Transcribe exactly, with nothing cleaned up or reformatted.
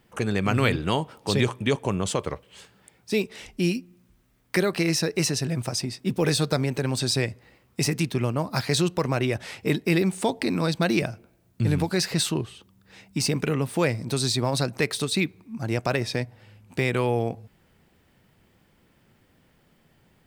En el Emmanuel, ¿no? Con sí. Dios, Dios con nosotros. Sí, y creo que ese, ese es el énfasis. Y por eso también tenemos ese, ese título, ¿no? A Jesús por María. El, el enfoque no es María, el uh-huh. enfoque es Jesús. Y siempre lo fue. Entonces, si vamos al texto, sí, María aparece, pero